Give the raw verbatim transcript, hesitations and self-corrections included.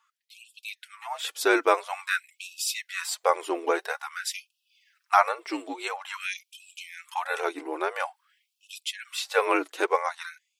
디비디 통영 십사일 방송된 미 씨비에스 방송과의 대담에서 나는 중국이 우리와 공정한 거래를 하길 원하며 이처럼 시장을 개방하기를